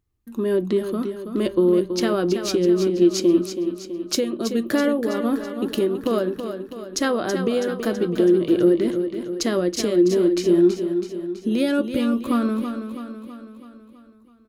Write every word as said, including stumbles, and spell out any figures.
me odiko me o cawa abicel me odiechieng. Ceng obi kato woko i kin pol cawa abiro ka bi donyo i ode cawa acel me otyeno. Lyero piny kono